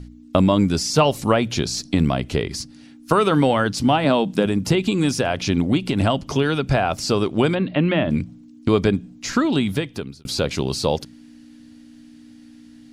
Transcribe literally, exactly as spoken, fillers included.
among the self-righteous in my case. Furthermore, it's my hope that in taking this action, we can help clear the path so that women and men who have been truly victims of sexual assault